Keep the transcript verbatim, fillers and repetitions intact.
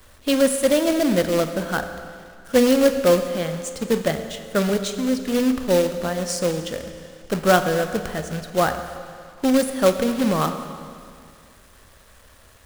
He was sitting in the middle of the hut, clinging with both hands to the bench from which he was being pulled by a soldier, the brother of the peasant's wife, who was helping him off